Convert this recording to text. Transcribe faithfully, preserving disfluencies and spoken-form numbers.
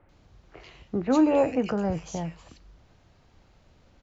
julio iglesias